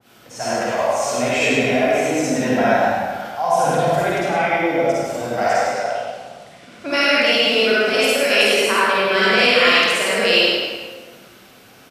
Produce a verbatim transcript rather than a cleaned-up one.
Center results. So make sure you get everything submitted by then. Also, don't forget to tag your yearbooks before the prize discussion. Remember, D P, replace the race is happening Monday night, December eighth.